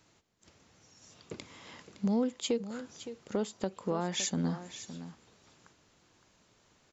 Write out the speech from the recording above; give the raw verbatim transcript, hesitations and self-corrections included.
мультик простоквашино